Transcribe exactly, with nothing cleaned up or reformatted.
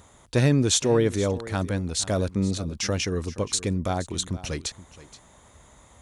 To him, the story of the old cabin, the skeletons, and the treasure of a buckskin bag was complete.